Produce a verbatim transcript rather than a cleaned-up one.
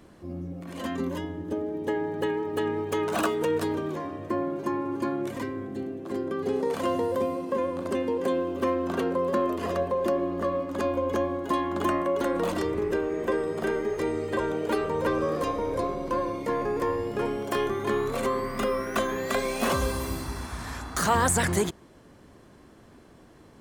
қазақ деген